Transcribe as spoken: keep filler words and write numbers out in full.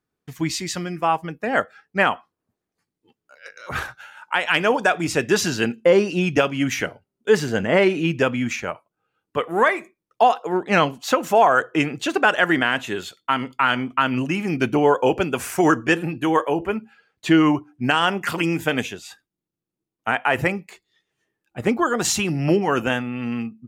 if we see some involvement there. Now, I, I know that we said this is an A E W show. This is an A E W show. But right, all, you know, so far in just about every matches, I'm I'm I'm leaving the door open, the forbidden door open to non-clean finishes. I, I think I think we're going to see more than